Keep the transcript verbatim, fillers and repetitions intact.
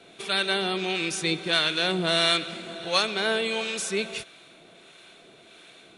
فلا ممسك لها وما يمسك